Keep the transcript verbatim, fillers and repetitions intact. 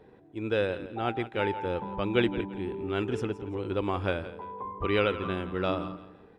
இந்த நாட்டிற்கு அளித்த பங்களிப்பிற்கு நன்றி செலுத்தும் விதமாக பொறியாளர் தின விழா